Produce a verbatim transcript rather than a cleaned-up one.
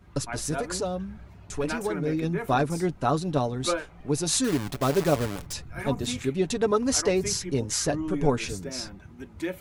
A specific sum, twenty-one million five hundred thousand dollars, was assumed by the government and distributed among the states in set proportions.